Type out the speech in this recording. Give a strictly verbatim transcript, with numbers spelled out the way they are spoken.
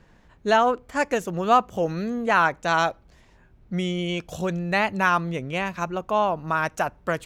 แล้วถ้าเกิดสมมุติว่าผมอยากจะมีคนแนะนำอย่างเงี้ยครับแล้วก็มาจัดประ